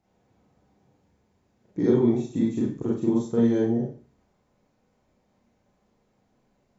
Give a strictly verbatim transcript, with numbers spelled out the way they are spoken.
первый мститель противостояние